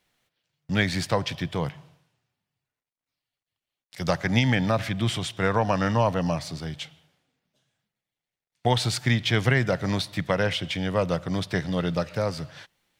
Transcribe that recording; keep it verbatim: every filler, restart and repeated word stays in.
Nu existau cititori. Că dacă nimeni n-ar fi dus-o spre Roma, noi nu avem astăzi aici. Poți să scrii ce vrei dacă nu-ți tipărește cineva, dacă nu-ți tehnoredactează.